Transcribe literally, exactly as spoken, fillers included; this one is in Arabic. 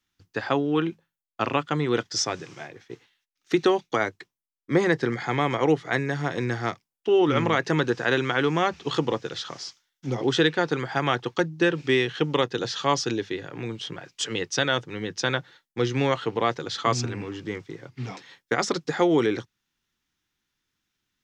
التحول الرقمي والاقتصاد المعرفي. في توقعك مهنة المحاماة معروف عنها أنها طول عمرها اعتمدت على المعلومات وخبرة الأشخاص. نعم. وشركات المحاماة تقدر بخبرة الأشخاص اللي فيها، ممكن تسمع تسعمية سنة ثمانمية سنة مجموع خبرات الأشخاص مم. اللي موجودين فيها. نعم. في عصر التحول